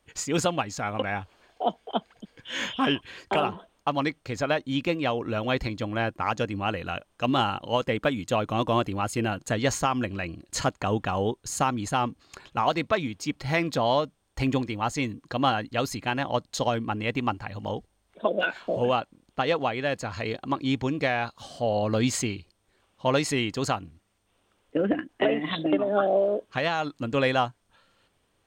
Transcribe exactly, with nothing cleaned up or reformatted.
小心為上，係咪啊？係噶啦，阿莫，你其實咧已經有兩位聽眾咧打咗電話嚟啦。咁啊，我哋不如再講一講個電話先啦，就係一三零零七九九三二三。嗱，我哋不如接聽咗聽眾電話先。咁啊，有時間咧，我再問你一啲問題，好唔好？好啊，好啊。第一位咧就係墨爾本嘅何女士。何女士，早晨。早晨，誒，係咪我？係啊，輪到你啦。